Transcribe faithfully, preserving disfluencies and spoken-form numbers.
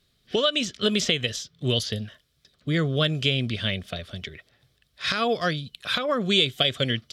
Well, let me let me say this, Wilson. We are one game behind five hundred. How are you, how are we a five hundred